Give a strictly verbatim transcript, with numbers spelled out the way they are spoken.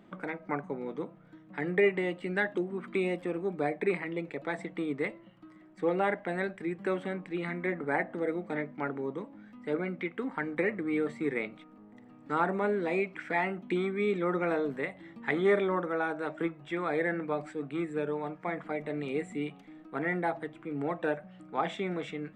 Connect ಮಾಡ್ಕೋಬೋದು. Hundred ಎಚಿಂದ two fifty ಎಚ್ವರೆಗೂ battery handling capacity ಇದೆ. Solar panel three thousand three hundred ವ್ಯಾಟ್ವರೆಗೂ connect ಮಾಡ್ಬೋದು. Seventy to hundred V O C range. Normal light, fan, T V ಲೋಡ್ಗಳಲ್ಲದೆ higher ಲೋಡ್ಗಳಾದ fridge, iron box, geyser, one point five ton A C, one and half H P motor, washing machine,